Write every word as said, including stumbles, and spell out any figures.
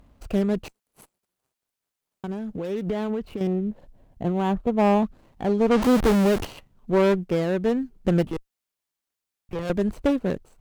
came a Tristana, weighted down with chains, and last of all, a little group in which were Garabin, the magician, Garabin's favorites.